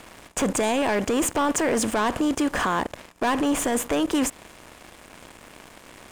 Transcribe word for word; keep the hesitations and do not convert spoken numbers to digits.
Today, our day sponsor is Rodney Ducat. Rodney says, thank you